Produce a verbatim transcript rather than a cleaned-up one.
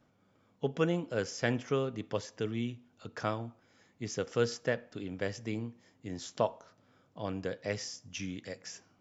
opening a Central Depository account is a first step to investing in stock on the S G X